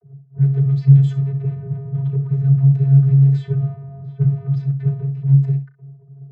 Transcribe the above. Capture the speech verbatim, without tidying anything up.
Maintenant, ci-dessous, l'entreprise implantée à Reignac-sur-Arve selon leur secteur d'activité.